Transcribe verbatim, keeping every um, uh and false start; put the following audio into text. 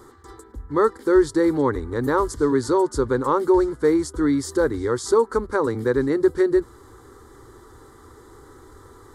Merck Thursday morning announced the results of an ongoing phase three study are so compelling that an independent